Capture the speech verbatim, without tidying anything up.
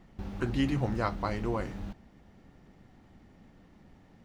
เป็นที่ที่ผมอยากไปด้วย